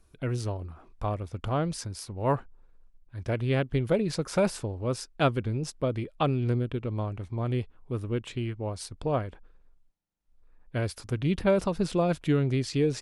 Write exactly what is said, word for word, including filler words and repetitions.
Arizona, part of the time since the war, and that he had been very successful was evidenced by the unlimited amount of money with which he was supplied. As to the details of his life during these years,